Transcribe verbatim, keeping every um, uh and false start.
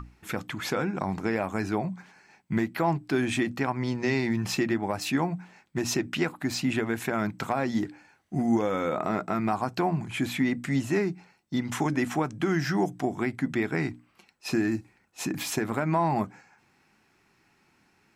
faire tout seul, André a raison. Mais quand j'ai terminé une célébration, mais c'est pire que si j'avais fait un trail ou euh, un, un marathon. Je suis épuisé. Il me faut des fois deux jours pour récupérer. C'est, c'est, c'est vraiment...